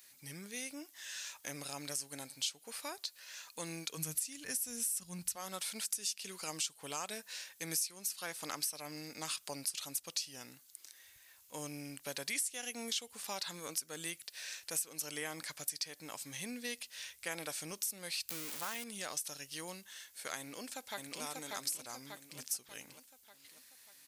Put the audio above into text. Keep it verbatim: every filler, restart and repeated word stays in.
Nimwegen im Rahmen der sogenannten Schokofahrt. Und unser Ziel ist es, rund zweihundertfünfzig Kilogramm Schokolade emissionsfrei von Amsterdam nach Bonn zu transportieren. Und bei der diesjährigen Schokofahrt haben wir uns überlegt, dass wir unsere leeren Kapazitäten auf dem Hinweg gerne dafür nutzen möchten, Wein hier aus der Region für einen unverpackten Laden in Amsterdam mitzubringen.